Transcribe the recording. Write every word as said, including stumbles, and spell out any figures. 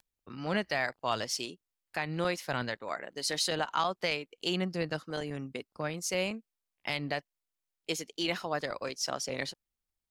monetaire policy kan nooit veranderd worden. Dus er zullen altijd eenentwintig miljoen bitcoins zijn. En dat is het enige wat er ooit zal zijn. Er